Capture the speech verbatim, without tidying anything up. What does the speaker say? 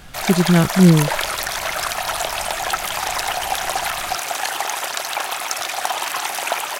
He did not move.